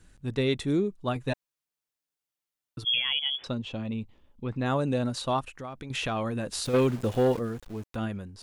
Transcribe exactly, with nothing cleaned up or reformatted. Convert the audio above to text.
The day, too, like that, was sunshiny, with now and then a soft dropping shower that sowed the whole earth with diamonds.